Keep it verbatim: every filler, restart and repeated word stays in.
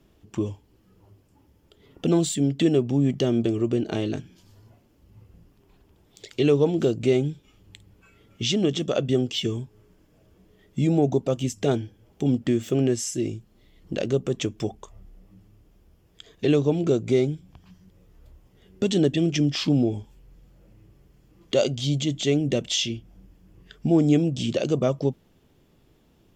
Puro. Penong sim tu ne bu yu dam beng Robben Island. Et le rom ga gang, jino che pa bien kyo, yu mo go Pakistan, pour te feng ne se, da ga pa chopok. Et le rom ga gang, peut ne ping jum chumo, da gi je cheng dapchi, mo nyem gi da ga ba ko